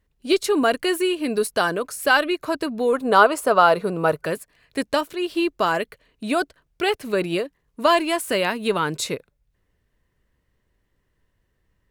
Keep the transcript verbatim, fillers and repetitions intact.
یہِ چھُ مرکزی ہندوستانُک ساروِی کھۄتہٕ بوٚڑ ناوِ سوارِ ہُنٛد مرکز تہٕ تفریحی پارک یوٚت پرٛٮ۪تھ ؤرۍ یہِ واریاہ سیاح یِوان چھِ۔